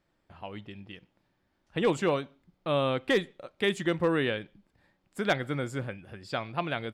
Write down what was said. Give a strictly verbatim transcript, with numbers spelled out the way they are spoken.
好一点点，很有趣哦。呃 ，Gage、Gage 跟 Poirier 这两个真的是很很像，他们两个